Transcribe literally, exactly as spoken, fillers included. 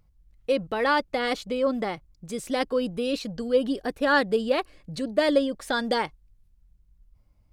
एह् बड़ा तैशदेह् होंदा ऐ जिसलै कोई देश दुए गी हथ्यार देइयै जुद्धै लेई उकसांदा ऐ।